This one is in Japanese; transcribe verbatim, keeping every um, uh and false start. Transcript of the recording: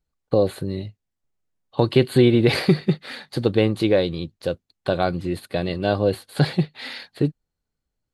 そうですね。補欠入りでちょっとベンチ外に行っちゃった感じですかね。なるほどです。それ、それ